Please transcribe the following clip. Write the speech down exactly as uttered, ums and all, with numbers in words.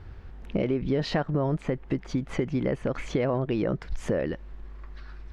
Elle est bien charmante cette petite, se dit la sorcière en riant toute seule.